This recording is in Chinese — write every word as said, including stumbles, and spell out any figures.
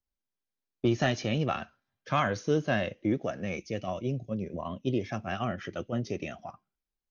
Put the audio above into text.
比赛前一晚，查尔斯在旅馆内接到英国女王伊丽莎白二世的关切电话。